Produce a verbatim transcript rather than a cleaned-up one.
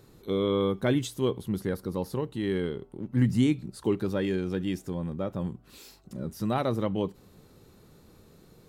э, количество, в смысле, я сказал сроки, людей, сколько за, задействовано, да, там, цена разработки.